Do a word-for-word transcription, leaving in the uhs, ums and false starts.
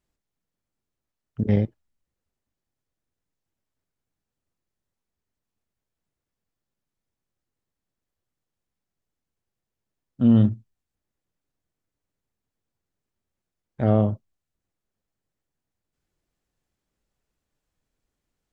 네. امم. اه.